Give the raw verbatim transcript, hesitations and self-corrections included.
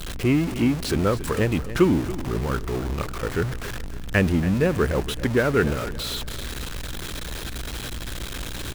"He eats enough for any two," remarked Old Nutcracker, "and he never helps to gather nuts."